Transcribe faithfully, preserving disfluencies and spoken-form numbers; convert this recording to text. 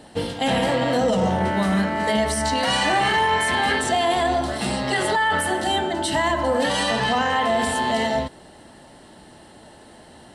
And the long one lives to friends hotel, 'cause lots of them been traveling for quite a spell.